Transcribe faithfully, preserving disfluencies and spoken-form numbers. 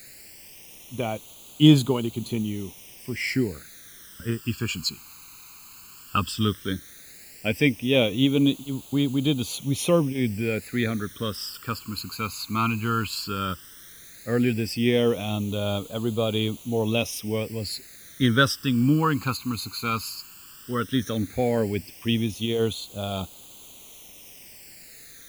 that is going to continue for sure. E- efficiency. Absolutely. I think, yeah, even we, we did this, we surveyed uh, three hundred plus customer success managers uh, earlier this year, and uh, everybody more or less were, was investing more in customer success, or at least on par with previous years. Uh,